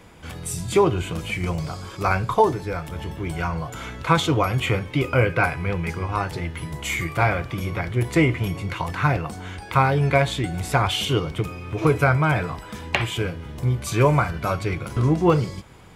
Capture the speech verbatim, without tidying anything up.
急救的时候去用的。兰蔻的这两个就不一样了，它是完全第二代没有玫瑰花这一瓶取代了第一代，就是这一瓶已经淘汰了，它应该是已经下市了，就不会再卖了，就是你只有买得到这个。如果你